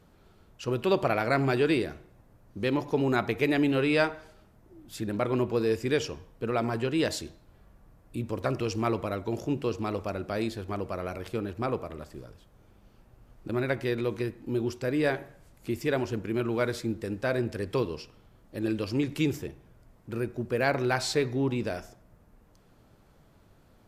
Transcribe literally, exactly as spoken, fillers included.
sobre todo para la gran mayoría. Vemos como una pequeña minoría, sin embargo, no puede decir eso, pero la mayoría sí. Y, por tanto, es malo para el conjunto, es malo para el país, es malo para la región, es malo para las ciudades. De manera que lo que me gustaría que hiciéramos, en primer lugar, es intentar entre todos, en el dos mil quince, recuperar la seguridad.